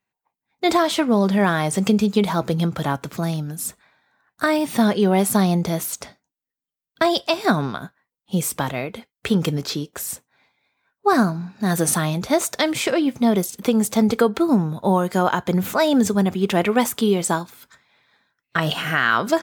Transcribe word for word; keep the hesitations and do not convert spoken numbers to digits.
Natasha rolled her eyes and continued helping him put out the flames. I thought you were a scientist. I am, he sputtered, pink in the cheeks. Well, as a scientist, I'm sure you've noticed things tend to go boom or go up in flames whenever you try to rescue yourself. I have,